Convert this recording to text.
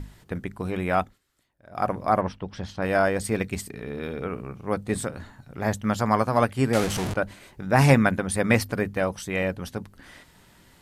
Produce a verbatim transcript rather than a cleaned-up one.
sitten pikkuhiljaa arvostuksessa ja, ja sielläkin äh, ruvettiin lähestymään samalla tavalla kirjallisuutta, vähemmän tämmöisiä mestariteoksia ja tämmöistä